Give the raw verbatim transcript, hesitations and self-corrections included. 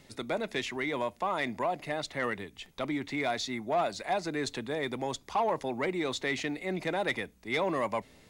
is the beneficiary of a fine broadcast heritage. W T I C was, as it is today, the most powerful radio station in Connecticut, the owner of a